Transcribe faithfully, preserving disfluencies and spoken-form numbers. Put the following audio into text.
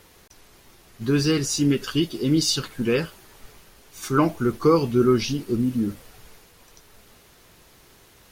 Deux ailes symétriques hémi-circulaires flanquent le corps de logis au milieu.